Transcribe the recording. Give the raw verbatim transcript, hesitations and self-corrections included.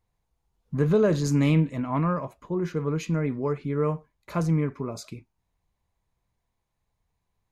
The village is named in honor of Polish Revolutionary War hero Kazimierz Pulaski.